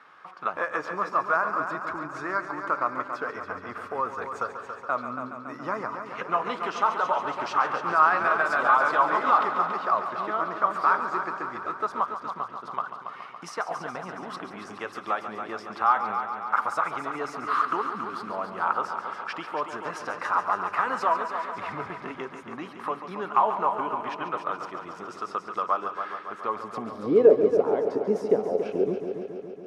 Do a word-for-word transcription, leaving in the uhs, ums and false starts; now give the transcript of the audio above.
Es muss noch werden und Sie tun sehr gut daran, mich zu erinnern, die Vorsätze. Ähm, ja, ja. Noch nicht geschafft, aber auch nicht gescheitert. Nein, nein, nein, nein, nein, ist ja auch nee, ich gebe noch nicht auf, ich gebe noch nicht auf. Fragen Sie bitte wieder. Das mache ich, das mache ich, das mache ich. Ist ja auch eine Menge los gewesen, jetzt so gleich in den ersten Tagen, ach, was sage ich, in den ersten Stunden des neuen Jahres. Stichwort Silvesterkrawalle. Keine Sorge, ich möchte jetzt nicht von Ihnen auch noch hören, wie schlimm das alles gewesen ist. Das hat mittlerweile, jetzt glaube ich, so ziemlich jeder gesagt. Ist ja auch schlimm.